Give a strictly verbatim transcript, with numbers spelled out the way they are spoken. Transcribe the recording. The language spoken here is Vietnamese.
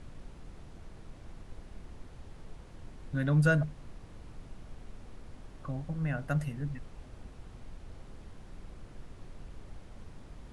Người nông dân. Có con mèo tâm thể rất đẹp.